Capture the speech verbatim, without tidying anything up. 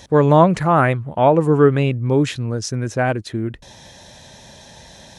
For a long time, Oliver remained motionless in this attitude.